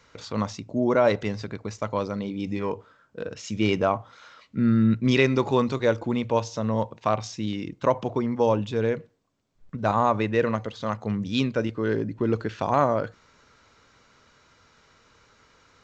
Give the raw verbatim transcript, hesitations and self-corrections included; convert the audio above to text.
persona sicura e penso che questa cosa nei video eh, si veda. Mm, mi rendo conto che alcuni possano farsi troppo coinvolgere da vedere una persona convinta di, que- di quello che fa,